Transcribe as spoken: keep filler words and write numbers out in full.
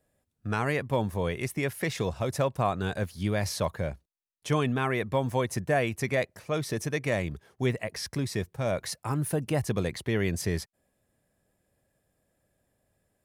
Marriott Bonvoy is the official hotel partner of U S Soccer. Join Marriott Bonvoy today to get closer to the game with exclusive perks, unforgettable experiences,